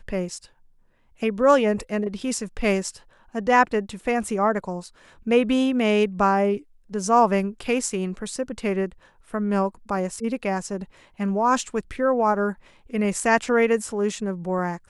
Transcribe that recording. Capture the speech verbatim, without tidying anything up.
paste. A brilliant and adhesive paste adapted to fancy articles may be made by dissolving casein precipitated from milk by acetic acid and washed with pure water in a saturated solution of borax.